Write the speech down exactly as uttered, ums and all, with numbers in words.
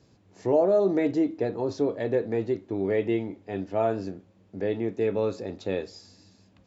Floral Magic can also added magic to wedding entrance venue tables and chairs